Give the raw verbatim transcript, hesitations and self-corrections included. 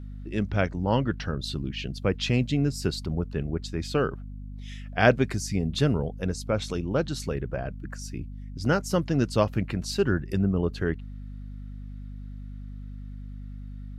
impact longer-term solutions by changing the system within which they serve. Advocacy in general, and especially legislative advocacy, is not something that's often considered in the military.